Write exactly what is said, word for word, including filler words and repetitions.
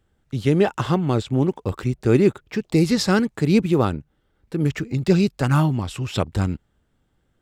ییمہِ اہم مضمونُک ٲخری تٲریخ چُھ تیزی سان قریب یوان ، تہٕ مےٚ چُھ انتہٲیی تناو محسوس سپدان ۔